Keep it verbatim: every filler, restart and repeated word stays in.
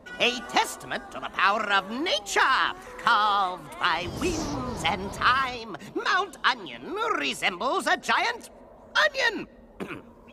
A testament to the power of nature, carved by winds and time. Mount Onion resembles a giant onion.